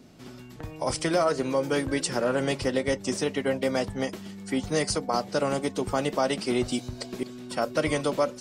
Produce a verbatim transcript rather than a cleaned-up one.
Australia और Zimbabwe के बीच Harare में खेले गए तीसरे टी ट्वेंटी मैच में फिंच ने एक सौ बहत्तर रनों की तूफानी पारी खेली थी। छिहत्तर गेंदों पर